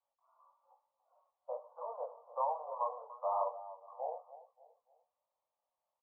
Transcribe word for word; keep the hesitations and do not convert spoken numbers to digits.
As soon as so many among the crowd called